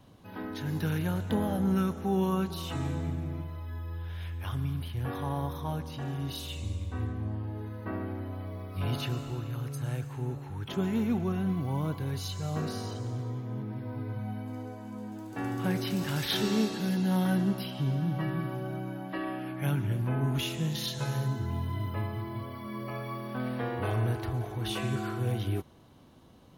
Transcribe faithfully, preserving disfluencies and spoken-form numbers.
真的要断了过去，让明天好好继续，你就不要再苦苦追问我的消息。爱情它是个难题，让人目眩神迷，忘了痛或许可以